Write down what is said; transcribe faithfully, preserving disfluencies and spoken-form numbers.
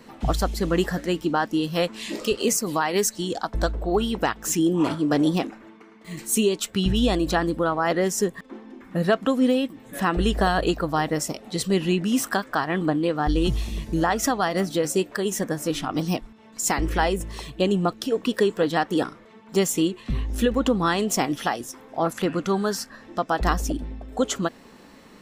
और सबसे बड़ी खतरे की बात यह है कि इस वायरस की अब तक कोई वैक्सीन नहीं बनी है। सी एच पी वी यानी चांदीपुरा वायरस रेप्टोविरेट फैमिली का एक वायरस है, जिसमें रेबीज का कारण बनने वाले लाइसा वायरस जैसे कई सदस्य शामिल हैं। सैंडफ्लाइज यानी मक्खियों की कई प्रजातियां जैसे फ्लेबोटोमाइन सैंडफ्लाइज और फ्लेबोटोमस पपाटासी कुछ